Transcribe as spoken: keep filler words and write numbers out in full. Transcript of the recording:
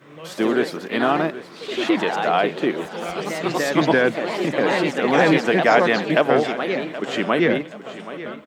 stewardess was in on it, she just died too. She's dead. She's dead. Unless she's a goddamn devil, which she might be.